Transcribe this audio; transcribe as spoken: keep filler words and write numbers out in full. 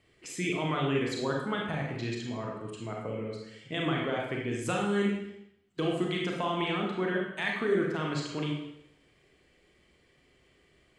see all my latest work, my packages, to my articles, to my photos, and my graphic design. Don't forget to follow me on Twitter at Creator Thomas twenty.